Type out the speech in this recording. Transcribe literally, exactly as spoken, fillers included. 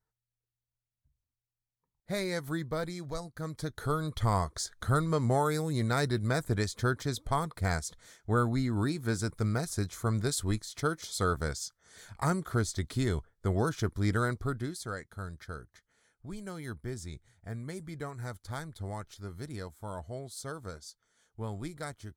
Hey everybody, welcome to Kern Talks, Kern Memorial United Methodist Church's podcast, where we revisit the message from this week's church service. I'm Krista Q, the worship leader and producer at Kern Church. We know you're busy and maybe don't have time to watch the video for a whole service. Well, we got you